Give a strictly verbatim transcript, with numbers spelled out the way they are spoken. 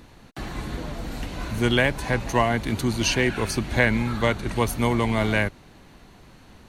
The lead had dried into the shape of the pen, but it was no longer lead.